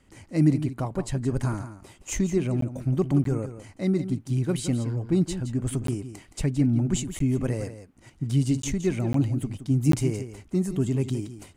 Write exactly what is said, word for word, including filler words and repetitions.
에미리키 깍바 차규바타 취디 럼 공도 동결 에미리키 기급신 로빈 차규바속이 차기 몽부식 수유버에 기지 취디 럼원 행동이 긴진테 딘지 도질레기